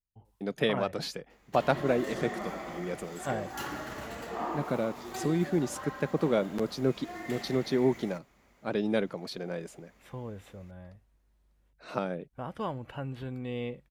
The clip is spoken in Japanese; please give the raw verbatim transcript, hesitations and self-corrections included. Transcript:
のテーマはい。としてバタフライエフェクトっていうやつなんですけど、はい。だからそういう風に救ったことが後々後々大きなあれになるかもしれないですね。そうですよね。はい。あとはもう単純に